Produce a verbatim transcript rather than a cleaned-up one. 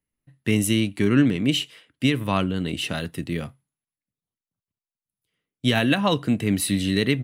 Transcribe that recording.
Benzeri görülmemiş bir varlığına işaret ediyor. Yerli halkın temsilcileri